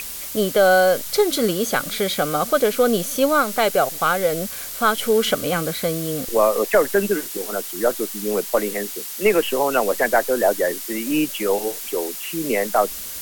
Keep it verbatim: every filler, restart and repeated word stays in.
你的政治理想是什么，或者说你希望代表华人发出什么样的声音？我跳入政治的时候呢，主要就是因为 Pauline Hanson。那个时候呢，我相信大家都了解，是一九九七年到